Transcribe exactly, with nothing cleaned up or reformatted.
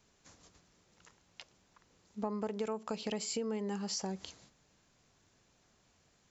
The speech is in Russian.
бомбардировка хиросимы и нагасаки